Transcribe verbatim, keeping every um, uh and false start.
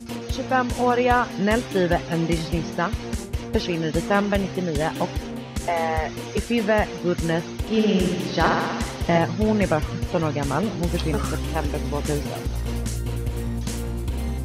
tjugofemåriga Nell skriver en digenista försvinner i december nittionio och eh, Ifive Goodness Incha, eh, hon är bara sjutton år gammal. Hon försvinner i september tvåtusen.